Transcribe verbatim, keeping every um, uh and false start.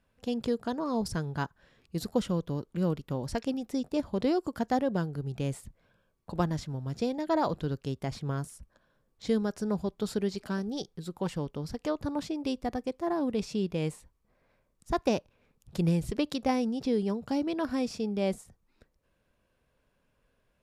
研究家の青さんが柚子胡椒と料理とお酒について程よく語る番組です。小話も交えながらお届けいたします。週末のほっとする時間に柚子胡椒とお酒を楽しんでいただけたら嬉しいです。さて、記念すべきだいにじゅうよんかいめの配信です。